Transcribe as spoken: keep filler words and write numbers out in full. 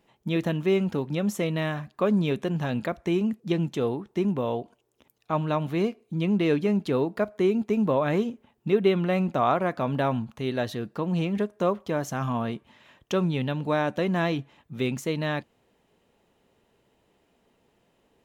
Nhiều thành viên thuộc nhóm Sena có nhiều tinh thần cấp tiến, dân chủ, tiến bộ. Ông Long viết, những điều dân chủ, cấp tiến, tiến bộ ấy, nếu đem lan tỏa ra cộng đồng thì là sự cống hiến rất tốt cho xã hội. Trong nhiều năm qua tới nay, Viện Sena